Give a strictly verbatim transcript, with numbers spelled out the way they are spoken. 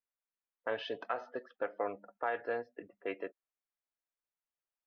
Ancient Aztecs performed fire dance, dedicated